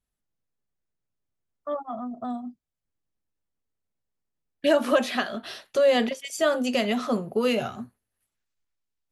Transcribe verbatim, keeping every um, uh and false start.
嗯嗯嗯，要破产了。对呀，这些相机感觉很贵啊。